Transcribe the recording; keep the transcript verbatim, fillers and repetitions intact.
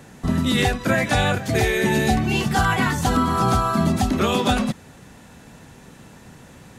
y entregarte mi corazón. Robar